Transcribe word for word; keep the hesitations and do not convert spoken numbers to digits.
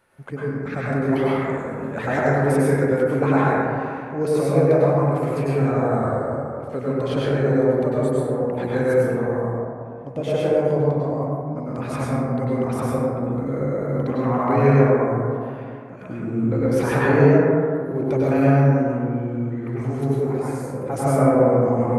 ممكن حد يروح حياته الدراسية تبدأ في كل حاجة. والسعودية دي طبعا لفيت فيها في المنطقة الشرقية ومنطقة الأقصر والحجاز. المنطقة الشرقية برضه طبعا من أحسن المدن، من أحسن المدن العربية الساحلية والتمام والنفوذ حسب